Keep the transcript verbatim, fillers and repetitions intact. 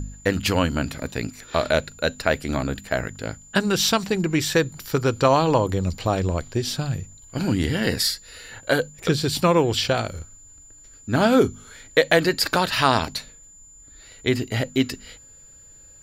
enjoyment, I think, uh, at, at taking on a character. And there's something to be said for the dialogue in a play like this, eh? Oh, yes. Because uh, it's not all show. No, and it's got heart. It it